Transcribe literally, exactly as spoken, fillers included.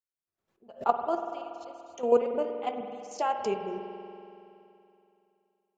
The upper stage is storable and restartable.